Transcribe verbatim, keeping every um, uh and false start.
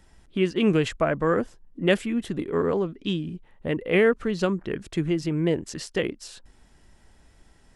He is English by birth, nephew to the Earl of E, and heir presumptive to his immense estates.